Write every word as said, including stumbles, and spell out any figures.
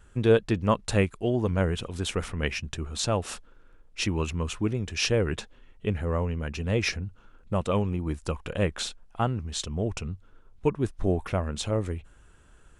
Linda did not take all the merit of this reformation to herself. She was most willing to share it, in her own imagination, not only with Doctor X and Mister Morton, but with poor Clarence Hervey.